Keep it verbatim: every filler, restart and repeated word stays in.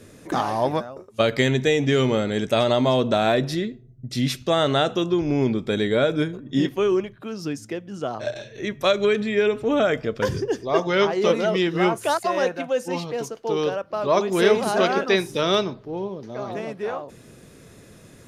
Calma. Pra quem não entendeu, mano, ele tava na maldade de explanar todo mundo, tá ligado? E, e foi o único que usou, isso que é bizarro. É, e pagou dinheiro pro hack, rapaziada. Logo eu que tô aqui, me viu? Calma, é que vocês porra, pensam, pô, o cara pagou. Logo eu que tô aqui tentando, pô. Não. Entendeu?